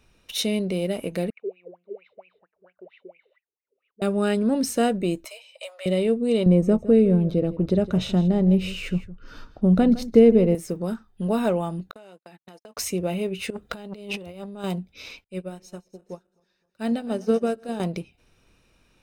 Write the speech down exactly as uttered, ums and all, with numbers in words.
kucendeera egaruke nabwanyuma omu sabiiti embeera y'obwire neeza kweyongyera kugira akashana n'eshushu kwonka nikiteeberezebwa ngu aha rwamukaaga nihaaza kusiibaho ebicu kandi enjura y'amaani ebaasa kugwa kandi amazooba agandi